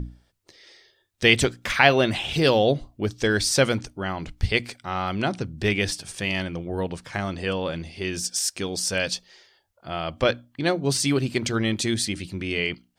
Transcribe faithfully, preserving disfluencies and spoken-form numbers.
They took Kylan Hill with their seventh round pick. I'm not the biggest fan in the world of Kylan Hill and his skill set, uh, but you know we'll see what he can turn into. See if he can be a